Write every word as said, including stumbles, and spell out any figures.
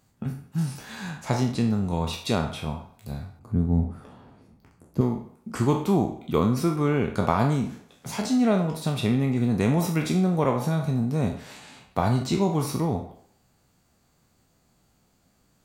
사진 찍는 거 쉽지 않죠. 네. 그리고 또 그것도 연습을, 그러니까 많이, 사진이라는 것도 참 재밌는 게 그냥 내 모습을 찍는 거라고 생각했는데 많이 찍어볼수록